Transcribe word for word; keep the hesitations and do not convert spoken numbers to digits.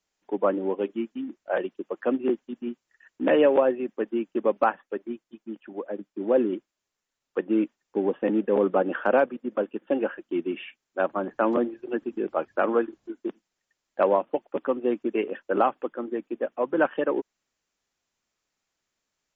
کو باندې وغږیږي اړیکې په کم ځای کې دي نه یوازې په دې کې به بحث په دې کېږي چې اړیکې ولې په دې په اوسني ډول باندې خرابې دي بلکې څنګه ښه کېدی شي د افغانستان وړاندیزونه دي د پاکستان وړاندیزونه دي توافق په کوم ځای کې دی اختلاف په کوم ځای کې دی او بالاخره